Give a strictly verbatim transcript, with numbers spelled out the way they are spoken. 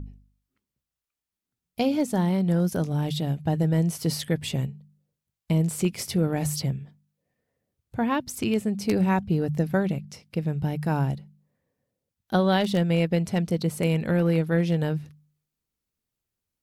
Ahaziah knows Elijah by the men's description and seeks to arrest him. Perhaps he isn't too happy with the verdict given by God. Elijah may have been tempted to say an earlier version of,